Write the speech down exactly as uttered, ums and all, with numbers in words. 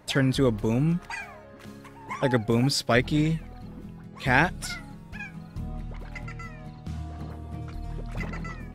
turn into a boom. Like a boom spiky cat.